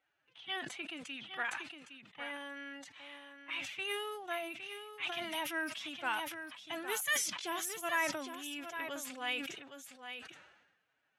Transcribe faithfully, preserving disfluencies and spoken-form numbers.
can't take a deep breath. Take a deep breath. And, and I feel like I can like never keep up. Never keep and this up. is just this what is I believed what it was I like. It was like